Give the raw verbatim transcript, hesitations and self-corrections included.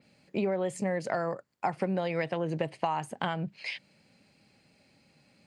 your listeners are are familiar with Elizabeth Foss. Um,